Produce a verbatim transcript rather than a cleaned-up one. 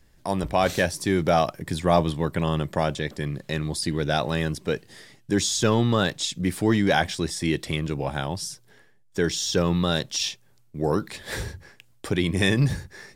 on the podcast too about, because Rob was working on a project and, and we'll see where that lands. But there's so much, before you actually see a tangible house, there's so much work putting in